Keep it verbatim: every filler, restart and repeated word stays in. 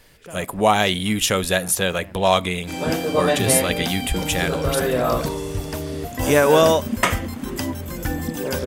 like why you chose that instead of like blogging or just like a YouTube channel or something. Yeah, well,